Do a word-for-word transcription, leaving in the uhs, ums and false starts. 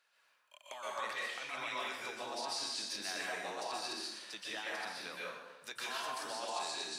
I mean, like the losses to Cincinnati, the losses to Jacksonville, the conference losses